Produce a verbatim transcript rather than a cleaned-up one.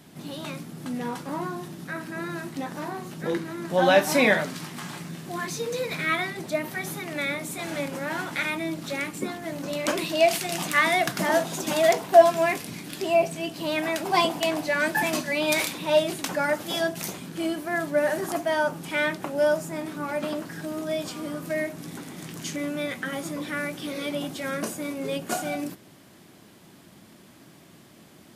Can. Nuh-uh. Uh-huh. Nuh-uh. Well, uh-huh. well, let's hear them. Washington, Adams, Jefferson, Madison, Monroe, Adams, Jackson, Van Buren, Harrison, Tyler, Pope, Taylor, Fillmore, Pierce, Buchanan, Lincoln, Johnson, Grant, Hayes, Garfield, Hoover, Roosevelt, Taft, Wilson, Harding, Coolidge, Hoover, Truman, Eisenhower, Kennedy, Johnson, Nixon.